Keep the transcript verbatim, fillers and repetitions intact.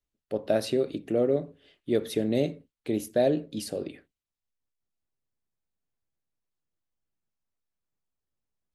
potasio y cloro, y opción E, cristal y sodio.